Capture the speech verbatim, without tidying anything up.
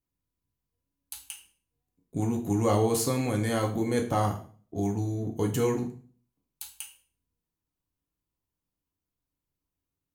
Kùrukùru àwọ̀ sánmọ̀ ní aago mẹ́ta òru ọjọ́rú.